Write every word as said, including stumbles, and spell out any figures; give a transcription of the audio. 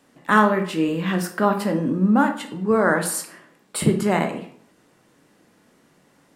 allergy has gotten much worse today.